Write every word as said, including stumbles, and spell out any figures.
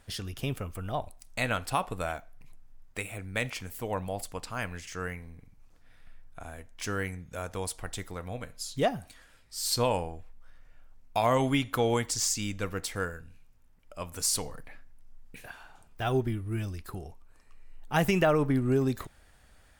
initially came from for Null. And on top of that, they had mentioned Thor multiple times during uh, during uh, those particular moments. Yeah. So, are we going to see the return of the sword? That would be really cool. I think that would be really cool.